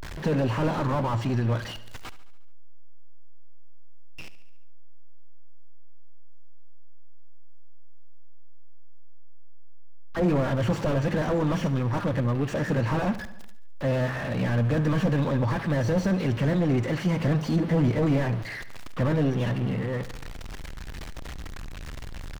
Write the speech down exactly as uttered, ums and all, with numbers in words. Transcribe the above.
للحلقة الرابعة فيه دلوقتي. ايوه انا شفت على فكرة اول مشهد من المحاكمة كان موجود في اخر الحلقة. آه يعني بجد مشهد المحاكمة اساسا الكلام اللي بيتقال فيها كلام تقيل قوي قوي يعني. كمان يعني